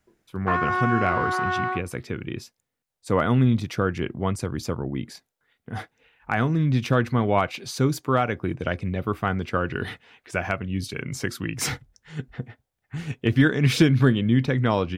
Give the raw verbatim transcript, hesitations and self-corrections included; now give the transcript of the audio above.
for more than one hundred hours in G P S activities. So I only need to charge it once every several weeks. I only need to charge my watch so sporadically that I can never find the charger because I haven't used it in six weeks. If you're interested in bringing new technology